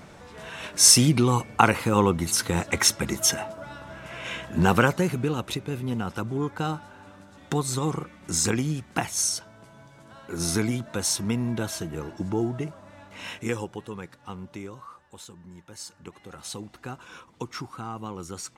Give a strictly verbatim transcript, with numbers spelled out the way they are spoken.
Sídlo archeologické expedice. Na vratech byla připevněna tabulka Pozor, zlý pes. Zlý pes Minda seděl u boudy, jeho potomek Antioch, osobní pes doktora Soudka, očuchával za